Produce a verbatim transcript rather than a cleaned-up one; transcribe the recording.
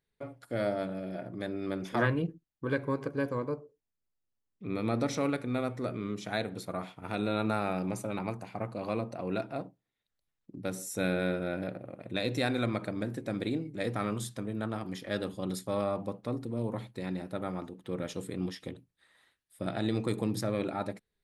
آه، من من حرب. يعني بقول لك هو انت طلعت غلط. ما ما اقدرش اقول لك ان انا طلع، مش عارف بصراحة هل انا مثلا عملت حركة غلط او لا. بس آه، لقيت يعني لما كملت تمرين، لقيت على نص التمرين ان انا مش قادر خالص، فبطلت بقى ورحت يعني اتابع مع الدكتور اشوف ايه المشكلة. فقال لي ممكن يكون بسبب القعدة